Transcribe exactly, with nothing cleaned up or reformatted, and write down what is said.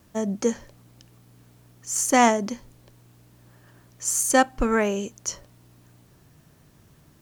said, said, separate,